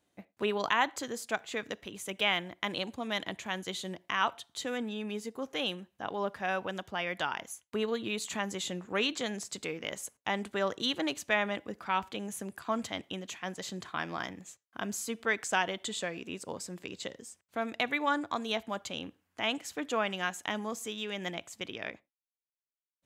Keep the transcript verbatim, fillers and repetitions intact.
We will add to the structure of the piece again and implement a transition out to a new musical theme that will occur when the player dies. We will use transition regions to do this, and we'll even experiment with crafting some content in the transition timelines. I'm super excited to show you these awesome features. From everyone on the F mod team, thanks for joining us, and we'll see you in the next video.